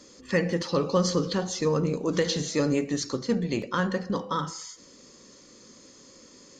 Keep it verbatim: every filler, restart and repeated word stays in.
Fejn tidħol konsultazzjoni u deċiżjonijiet diskutibbli għandek nuqqas.